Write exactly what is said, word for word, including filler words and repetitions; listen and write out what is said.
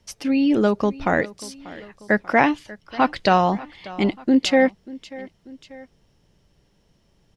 three local parts, Erkrath, Hogdal, and Unter